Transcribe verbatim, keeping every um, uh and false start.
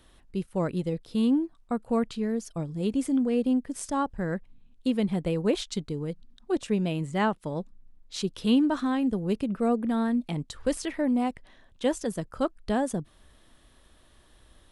before either king or courtiers or ladies-in-waiting could stop her, even had they wished to do it, which remains doubtful. She came behind the wicked Grognon and twisted her neck just as a cook does a